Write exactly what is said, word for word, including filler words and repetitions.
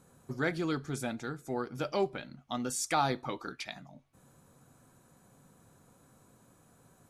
a regular presenter for The Open on the Sky Poker channel.